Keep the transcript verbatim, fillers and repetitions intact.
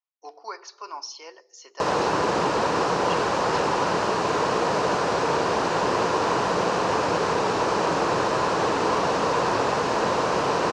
Au coût exponentiel, c'est-à-dire